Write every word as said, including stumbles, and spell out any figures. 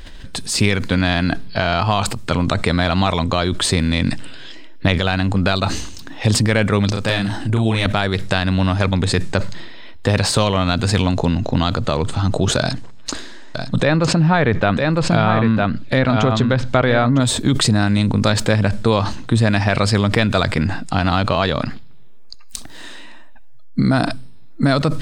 siirtyneen ää, haastattelun takia meillä Marlonkaan yksin, niin meikäläinen kun täältä Helsinki Red Roomilta teen duunia päivittäin, niin mun on helpompi sitten tehdä soolona näitä silloin, kun, kun aikataulut vähän kusee. Mutta ei antaa sen häiritä. Ei antaa sen ähm, häiritä. Aaron Judge Best pärjää ähm, myös yksinään, niin kuin taisi tehdä tuo kyseinen herra silloin kentälläkin aina aika ajoin. Mä, me otat